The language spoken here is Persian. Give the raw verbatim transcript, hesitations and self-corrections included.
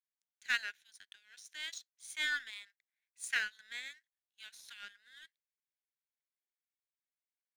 تلفظ درستش سالمن، سالمن یا سالمون.